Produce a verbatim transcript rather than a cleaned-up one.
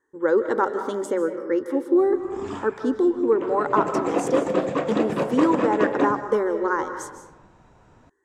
wrote about the things they were grateful for are people who are more optimistic and who feel better about their lives.